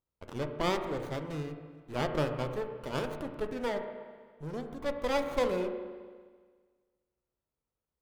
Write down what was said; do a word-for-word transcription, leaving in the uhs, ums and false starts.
फाटल्या पांच वर्सांनी ह्या ब्रँडाचो कांयच तुटतटी ना, म्हणून तुका त्रास जाले.